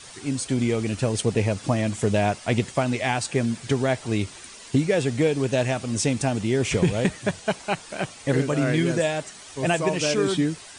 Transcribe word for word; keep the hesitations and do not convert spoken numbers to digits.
in studio, going to tell us what they have planned for that. I get to finally ask him directly. You guys are good with that happening at the same time at the air show, right? Everybody right, knew yes. that. We'll and I've been assured